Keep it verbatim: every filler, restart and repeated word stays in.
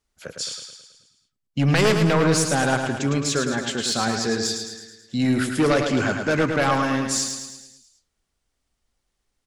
You may have noticed that after doing certain exercises, you feel like you have better balance,